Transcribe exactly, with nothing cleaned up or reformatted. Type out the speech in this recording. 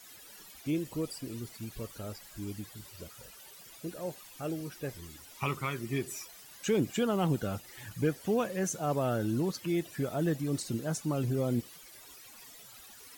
dem kurzen Industrie-Podcast für die gute Sache. Und auch hallo Steffen. Hallo Kai, wie geht's? Schön, schöner Nachmittag. Bevor es aber losgeht, für alle, die uns zum ersten Mal hören,